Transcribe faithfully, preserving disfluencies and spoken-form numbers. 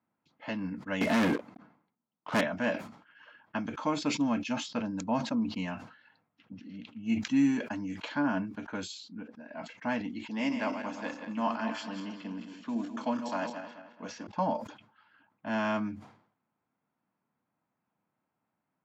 pin right out quite a bit. And because there's no adjuster in the bottom here, you do and you can, because I've tried it, you can end up with it not actually making full contact with the top. Um,